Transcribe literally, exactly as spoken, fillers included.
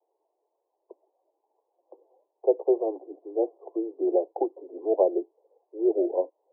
quatre-vingt-dix-neuf rue de la Côte du Moralay, zéro un.